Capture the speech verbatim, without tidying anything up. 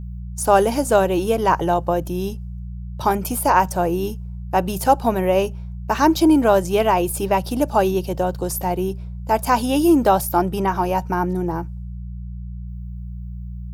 صالح زارعی لعل‌آبادی، پانتیس عطایی و بیتا پومری و همچنین راضیه رئیسی وکیل پای یک دادگستری در تهیه این داستان بی‌نهایت ممنونم.